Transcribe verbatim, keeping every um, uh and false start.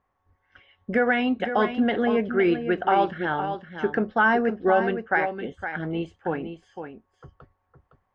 Geraint ultimately agreed with Aldhelm to comply with Roman practice on these points.